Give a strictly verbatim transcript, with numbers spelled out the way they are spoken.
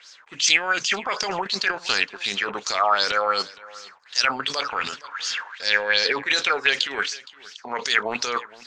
que tinha, tinha um papel muito interessante, assim, de educar, era, era muito bacana. É, eu queria trazer aqui hoje uma pergunta